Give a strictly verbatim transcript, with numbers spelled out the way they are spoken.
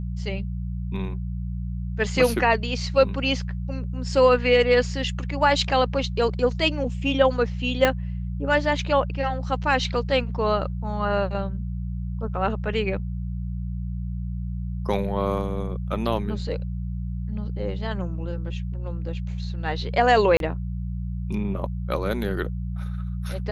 Sim. Hum. Pareceu Mas um bocado isso, foi hum. por isso que começou a ver esses, porque eu acho que ela depois, ele, ele tem um filho ou uma filha, e eu acho que, ele, que é um rapaz que ele tem com a, com a, com aquela rapariga. Com a, a Não Nomi. sei, não- eu já não me lembro o nome das personagens. Ela é loira. Não, ela é negra. Então